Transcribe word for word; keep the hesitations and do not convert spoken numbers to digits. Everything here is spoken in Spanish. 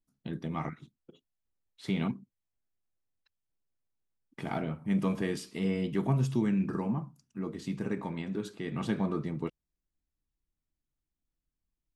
el tema religioso. Sí, ¿no? Claro. Entonces, eh, yo cuando estuve en Roma, lo que sí te recomiendo es que no sé cuánto tiempo